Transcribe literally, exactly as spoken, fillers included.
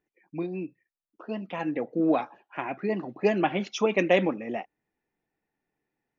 มึงเพื่อนกันเดี๋ยวกูอะหาเพื่อนของเพื่อนมาให้ช่วยกันได้หมดเลยแหละ